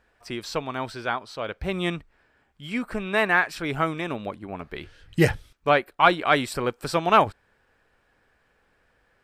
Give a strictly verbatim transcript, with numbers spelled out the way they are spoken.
of someone else's outside opinion, you can then actually hone in on what you want to be. Yeah. Like, I, I used to live for someone else.